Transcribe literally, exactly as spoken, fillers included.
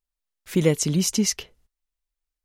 Filatelistisk.